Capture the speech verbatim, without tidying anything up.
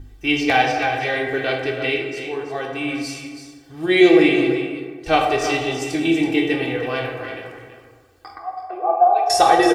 these guys have very productive days, or are these really tough decisions to even get them in your lineup right now? I'm not excited